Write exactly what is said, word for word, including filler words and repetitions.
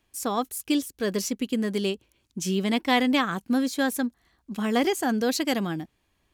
Soft skills പ്രദർശിപ്പിക്കുന്നതിലെ ജീവനക്കാരൻറെ ആത്മവിശ്വാസം വളരെ സന്തോഷകരമാണ്.